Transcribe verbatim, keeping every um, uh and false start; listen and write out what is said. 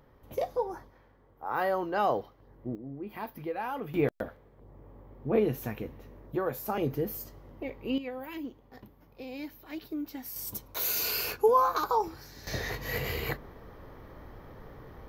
Till? I don't know. We have to get out of here. Wait a second. You're a scientist? You're, you're right. If I can just... Whoa!